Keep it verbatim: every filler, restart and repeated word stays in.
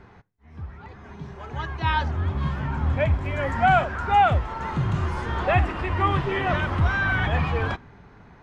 one thousand. Take Tino, go, go. That's it, keep going, Tino. That's it.